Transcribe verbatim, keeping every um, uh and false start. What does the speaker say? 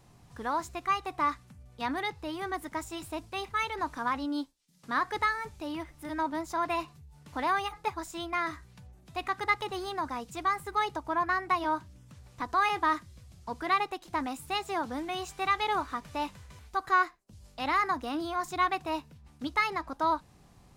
苦労して書いてた ヤムル っていう難しい設定ファイルの代わりにマークダウンっていう普通の文章でこれをやってほしいなって書くだけでいいのが一番すごいところなんだよ。例えば送られてきたメッセージを分類してラベルを貼ってとかエラーの原因を調べてみたいなことを